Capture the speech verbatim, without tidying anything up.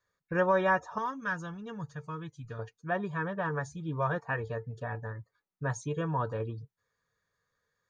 روایت‌ها مضامین متفاوتی داشت ولی همه در مسیری واحد حرکت می‌کردند، مسیر مادری.